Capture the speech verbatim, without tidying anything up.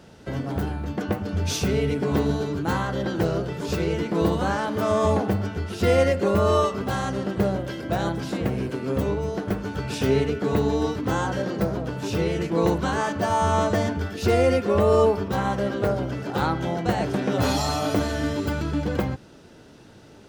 Shady gold, my little love, shady gold, I'm low. Shady gold, my little love, bound for shady gold. Shady gold, my little love, shady gold, my darling. Shady gold, my little love, I'm going back to Harlem.